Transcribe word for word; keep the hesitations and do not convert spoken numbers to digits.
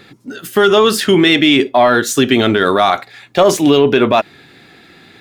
For those who maybe are sleeping under a rock, tell us a little bit about